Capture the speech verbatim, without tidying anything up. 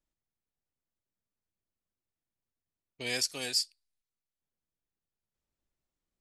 Conheço, conheço.